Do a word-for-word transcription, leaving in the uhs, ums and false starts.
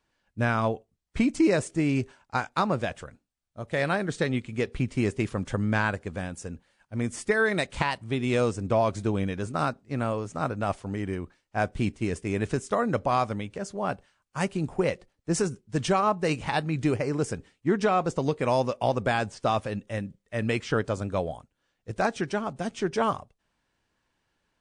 Now, P T S D, I, I'm a veteran, okay, and I understand you can get P T S D from traumatic events, and I mean, staring at cat videos and dogs doing it is not, you know, it's not enough for me to have P T S D. And if it's starting to bother me, guess what? I can quit. This is the job they had me do. Hey, listen, your job is to look at all the all the bad stuff and and and make sure it doesn't go on. If that's your job, that's your job.